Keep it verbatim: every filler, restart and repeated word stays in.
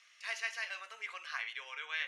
ใช่ใช่ใช่เออมันต้องมีคนถ่ายวิดีโอด้วยเว้ย